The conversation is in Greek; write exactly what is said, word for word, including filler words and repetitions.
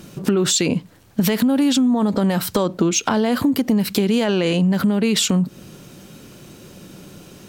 πλούσιοι δεν γνωρίζουν μόνο τον εαυτό τους, αλλά έχουν και την ευκαιρία, λέει, να γνωρίσουν